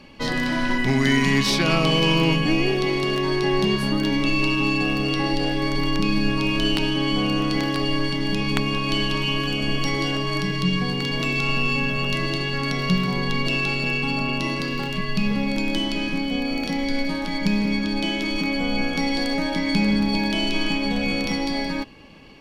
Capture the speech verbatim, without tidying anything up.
We shall be